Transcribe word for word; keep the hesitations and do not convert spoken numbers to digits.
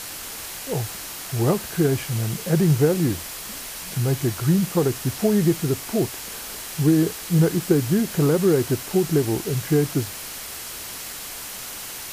of wealth creation and adding value to make a green product before you get to the port, where, you know, if they do collaborate at port level and create this